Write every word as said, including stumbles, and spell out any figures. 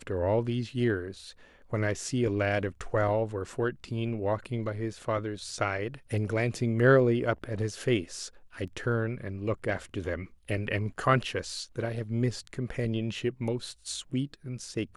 after all these years, when I see a lad of twelve or fourteen walking by his father's side and glancing merrily up at his face, I turn and look after them, and am conscious that I have missed companionship most sweet and sacred.